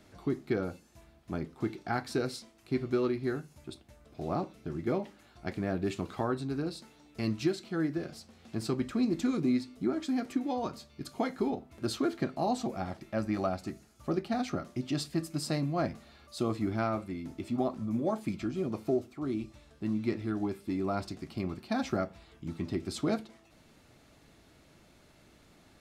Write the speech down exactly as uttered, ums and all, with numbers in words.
quick, uh, my quick access capability here. Just pull out, there we go. I can add additional cards into this and just carry this. And so between the two of these, you actually have two wallets. It's quite cool. The Swift can also act as the elastic for the cash wrap. It just fits the same way. So if you have the, if you want more features, you know, the full three, then you get here with the elastic that came with the cash wrap. You can take the Swift,